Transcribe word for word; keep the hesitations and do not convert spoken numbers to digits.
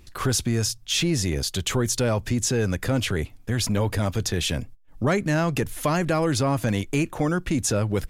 Crispiest, cheesiest Detroit-style pizza in the country. There's no competition. Right now, get five dollars off any eight-corner pizza with